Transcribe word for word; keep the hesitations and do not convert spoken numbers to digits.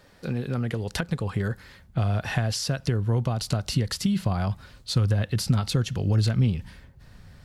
and I'm going to get a little technical here, uh, has set their robots.txt file so that it's not searchable. What does that mean?